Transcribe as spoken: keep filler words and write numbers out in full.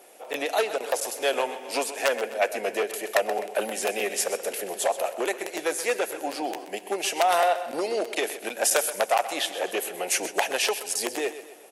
اللي أيضا خصصنا لهم جزء هام من الاعتمادات في قانون الميزانية لسنة ألفين وتسعة عشر. ولكن إذا زيادة في الأجور ما يكونش معها نمو كافي للأسف ما تعطيش الأهداف المنشود. وإحنا شفت زيادات